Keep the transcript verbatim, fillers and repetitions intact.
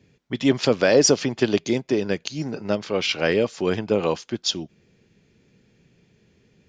Mit ihrem Verweis auf intelligente Energien nahm Frau Schreyer vorhin darauf Bezug.